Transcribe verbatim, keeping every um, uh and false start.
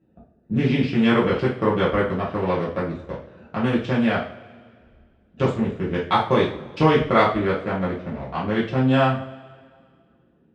Nič inšie nerobia, všetko robia preto naša vláda takisto. Američania, čo si myslíte, ako je, čo ich trápi viac Američanov? Američania